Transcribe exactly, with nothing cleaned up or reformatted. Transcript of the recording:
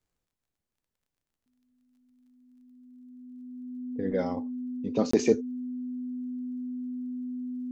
Legal. Então você se